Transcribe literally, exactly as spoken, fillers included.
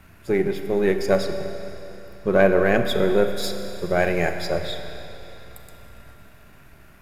Fleet is fully accessible, with either ramps or lifts providing access.